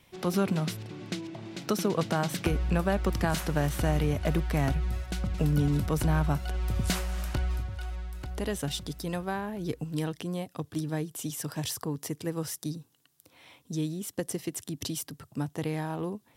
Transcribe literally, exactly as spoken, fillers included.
Pozornost. To jsou otázky nové podcastové série Educare. Umění poznávat. Tereza Štětinová je umělkyně oplývající sochařskou citlivostí. Její specifický přístup k materiálu